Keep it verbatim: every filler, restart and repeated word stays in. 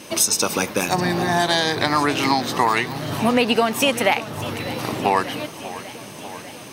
and stuff like that. I mean, it had a, an original story. What made you go and see it today? Bored.